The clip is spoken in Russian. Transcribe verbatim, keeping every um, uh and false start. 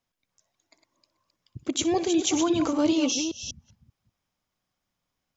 почему ты ничего не говоришь